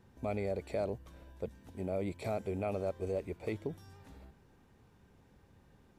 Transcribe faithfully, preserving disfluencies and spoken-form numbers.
money out of cattle, but you know, you can't do none of that without your people.